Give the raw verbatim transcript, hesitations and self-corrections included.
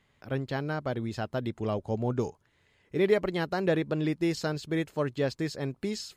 rencana pariwisata di Pulau Komodo. Ini dia pernyataan dari peneliti Sun Spirit for Justice and Peace,